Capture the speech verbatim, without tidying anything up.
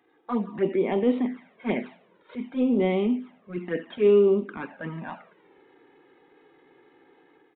Oh, but the other head sitting there with the tail uh, turning up.